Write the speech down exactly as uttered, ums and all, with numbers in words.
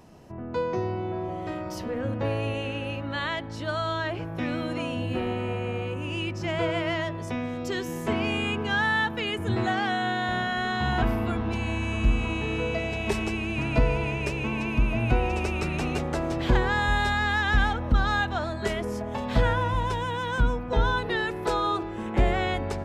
'Twill be my joy through the ages to sing of his love for me. How marvelous, how